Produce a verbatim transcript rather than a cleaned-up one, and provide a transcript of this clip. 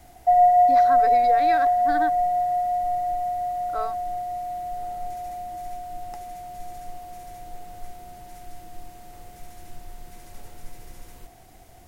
يا حبايبي ايوه اه